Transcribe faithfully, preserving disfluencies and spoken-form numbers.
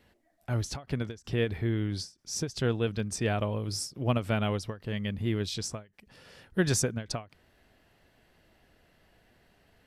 I was talking to this kid whose sister lived in Seattle. It was one event I was working, and he was just like, we were just sitting there talking.